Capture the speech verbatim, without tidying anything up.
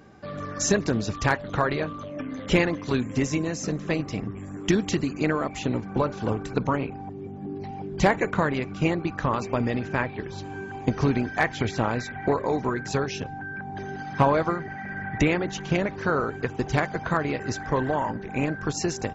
Symptoms of tachycardia can include dizziness and fainting due to the interruption of blood flow to the brain. Tachycardia can be caused by many factors, including exercise or overexertion. However, damage can occur if the tachycardia is prolonged and persistent.